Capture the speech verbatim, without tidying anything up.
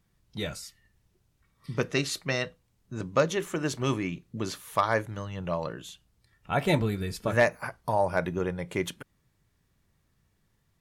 Yes. But they spent... The budget for this movie was five million dollars. I can't believe they... Fucking... That all had to go to Nick Cage.